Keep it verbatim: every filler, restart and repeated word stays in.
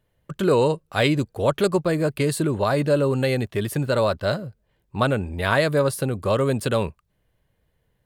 కోర్టులో ఐదు కోట్లకు పైగా కేసులు వాయిదాలో ఉన్నాయని తెలిసిన తర్వాత మన న్యాయ వ్యవస్థను గౌరవించడం